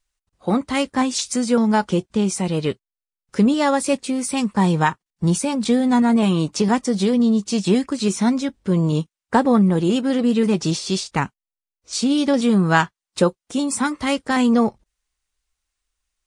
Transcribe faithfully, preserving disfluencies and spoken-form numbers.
本大会出場が決定される。組み合わせ抽選会はにせんじゅうななねんいちがつじゅうににちじゅうくじさんじゅっぷんにガボンのリーブルビルで実施した。シード順は直近さん大会の